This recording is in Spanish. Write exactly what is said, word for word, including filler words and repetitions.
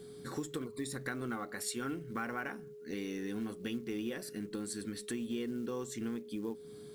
Justo me estoy sacando una vacación bárbara eh, de unos veinte días, entonces me estoy yendo, si no me equivoco,